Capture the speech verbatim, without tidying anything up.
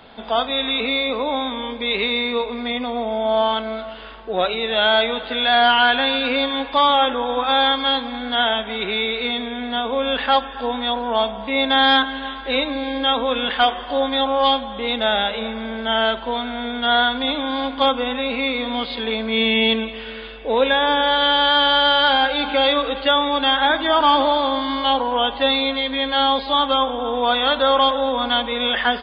قبله هم به يؤمنون وإذا يتلى عليهم قالوا آمنا به إنه الحق من ربنا إنه الحق من ربنا إنا كنا من قبله مسلمين أولئك يؤتون أجرهم مرتين بما صبروا ويدرؤون بالحسنة